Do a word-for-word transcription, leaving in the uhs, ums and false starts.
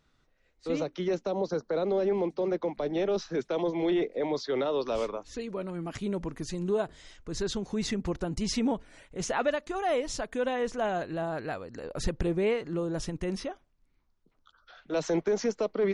Entonces sí. Aquí ya estamos esperando, hay un montón de compañeros, estamos muy emocionados, la verdad. Sí, bueno, me imagino, porque sin duda, pues es un juicio importantísimo. Es, a ver, ¿a qué hora es? ¿A qué hora es la, la, la, la se prevé lo de la sentencia? La sentencia está prevista